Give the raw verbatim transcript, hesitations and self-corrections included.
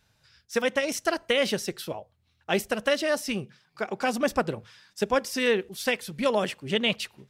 Você vai ter a estratégia sexual. A estratégia é assim, o caso mais padrão. Você pode ser o sexo biológico, genético.